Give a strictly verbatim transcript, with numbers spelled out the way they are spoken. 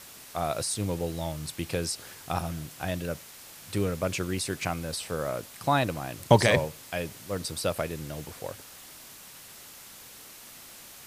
uh, assumable loans because um, I ended up doing a bunch of research on this for a client of mine. Okay. So I learned some stuff I didn't know before.